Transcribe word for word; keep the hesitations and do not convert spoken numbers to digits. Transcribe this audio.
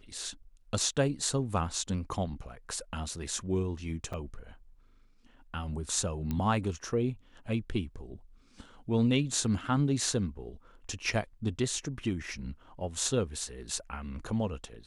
a state so vast and complex as this world utopia, and with so migratory a people, will need some handy symbol to check the distribution of services and commodities.